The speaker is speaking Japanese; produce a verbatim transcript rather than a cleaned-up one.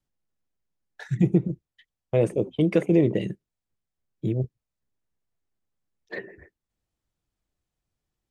あれ、そう、喧嘩するみたいな。言います